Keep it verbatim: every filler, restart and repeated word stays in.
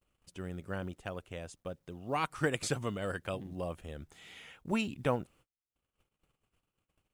during the Grammy telecast, but the rock critics of America love him. We don't